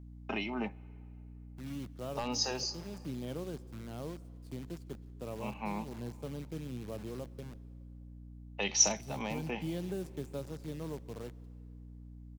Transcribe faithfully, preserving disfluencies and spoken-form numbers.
terrible. Sí, claro. Entonces, si tienes dinero destinado, sientes que tu trabajo uh-huh. honestamente ni valió la pena. Exactamente. O sea, tú entiendes que estás haciendo lo correcto.